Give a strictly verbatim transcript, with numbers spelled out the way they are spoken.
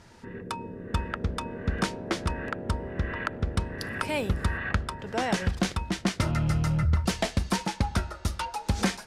Okej, då börjar vi.